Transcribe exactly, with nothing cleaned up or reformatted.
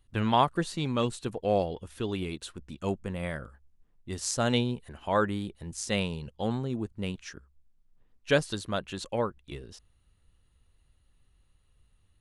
Democracy most of all affiliates with the open air, is sunny and hearty and sane only with nature, just as much as art is.